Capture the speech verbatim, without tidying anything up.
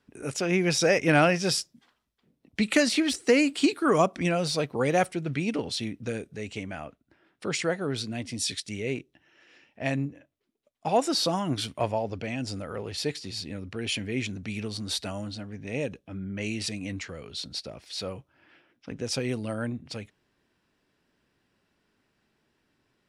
That's what he was saying. You know, he just, because he was, they, he grew up, you know, it was like right after the Beatles, he, the, they came out. First record was in nineteen sixty-eight. And all the songs of all the bands in the early sixties, you know, the British Invasion, the Beatles and the Stones and everything, they had amazing intros and stuff. So it's like, that's how you learn. It's like,